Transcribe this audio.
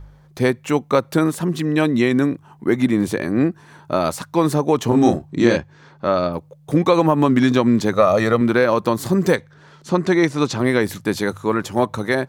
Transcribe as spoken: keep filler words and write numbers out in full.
대쪽 같은 삼십 년 예능 외길 인생, 아, 사건 사고 전무, 예, 아, 공과금 한번 밀린 점 제가 여러분들의 어떤 선택 선택에 있어서 장애가 있을 때 제가 그거를 정확하게